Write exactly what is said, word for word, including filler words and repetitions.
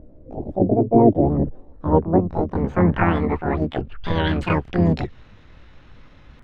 It was a blow to him, and it would take him some time before he could prepare himself to meet it.